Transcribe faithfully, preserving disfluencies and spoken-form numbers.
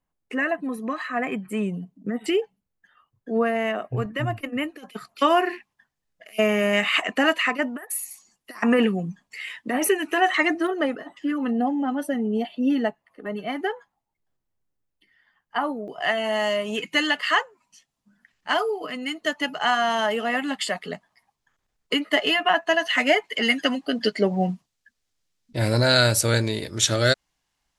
طلع لك مصباح علاء الدين، ماشي، وقدامك ان انت تختار آه ثلاث حاجات بس تعملهم، بحيث ان الثلاث حاجات دول ما يبقاش فيهم ان هم مثلا يحيي لك بني ادم، او آه يقتل لك حد، او ان انت تبقى يغير لك شكلك. انت ايه بقى الثلاث حاجات اللي انت ممكن تطلبهم؟ يعني انا ثواني مش هغير